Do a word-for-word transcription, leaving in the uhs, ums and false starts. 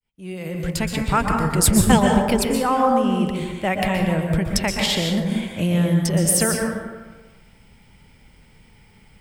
You protect your pocketbook as well, because we all need that kind of protection and uh, certain